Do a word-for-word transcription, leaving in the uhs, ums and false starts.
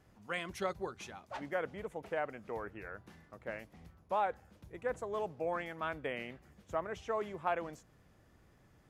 Ram Truck Workshop. We've got a beautiful cabinet door here, okay? But it gets a little boring and mundane, so I'm going to show you how to install